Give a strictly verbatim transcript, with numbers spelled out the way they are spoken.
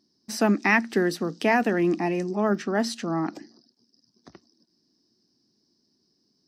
Some actors were gathering at a large restaurant.